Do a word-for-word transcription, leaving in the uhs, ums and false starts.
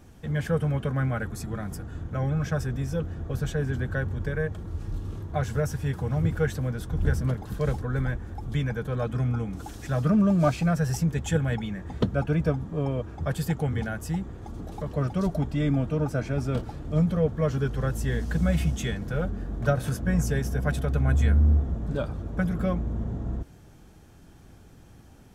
Mi-aș fi luat un motor mai mare, cu siguranță. La un unu virgulă șase diesel, o sută șaizeci de cai putere, aș vrea să fie economică și să mă descurc cu ea, să merg fără probleme bine de tot la drum lung. Și la drum lung mașina asta se simte cel mai bine, datorită uh, acestei combinații. Cu ajutorul cutiei, motorul se așează într-o plajă de turație cât mai eficientă, dar suspensia este, face toată magia. Da. Pentru că